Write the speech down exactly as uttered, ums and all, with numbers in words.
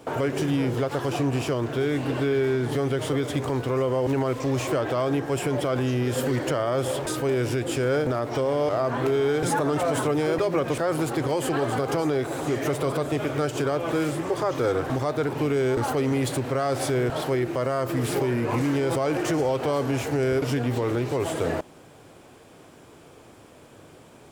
Walczyli w latach osiemdziesiątych, gdy Związek Sowiecki kontrolował niemal pół świata. Oni poświęcali swój czas, swoje życie na to, aby stanąć po stronie dobra. To każdy z tych osób odznaczonych przez te ostatnie piętnaście lat to jest bohater. Bohater, który w swoim miejscu pracy, w swojej parafii, w swojej gminie walczył o to, abyśmy żyli w wolnej Polsce.